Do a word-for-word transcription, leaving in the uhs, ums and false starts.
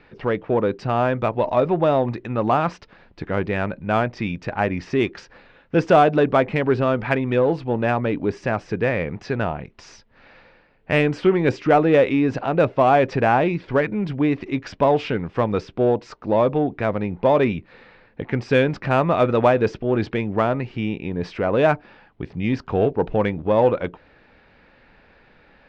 three-quarter time, but were overwhelmed in the last to go down ninety to eighty-six. The side, led by Canberra's own Paddy Mills, will now meet with South Sudan tonight. And Swimming Australia is under fire today, threatened with expulsion from the sport's global governing body. The concerns come over the way the sport is being run here in Australia, with News Corp reporting world